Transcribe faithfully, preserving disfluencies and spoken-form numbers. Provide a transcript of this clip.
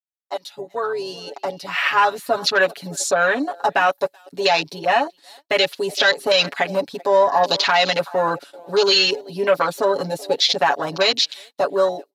and to worry and to have some sort of concern about the, the idea that if we start saying pregnant people all the time, and if we're really universal in the switch to that language, that we'll